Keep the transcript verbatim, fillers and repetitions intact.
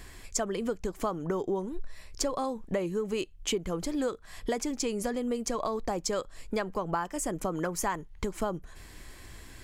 Trong lĩnh vực thực phẩm, đồ uống, châu Âu đầy hương vị, truyền thống chất lượng là chương trình do Liên minh châu Âu tài trợ nhằm quảng bá các sản phẩm nông sản, thực phẩm.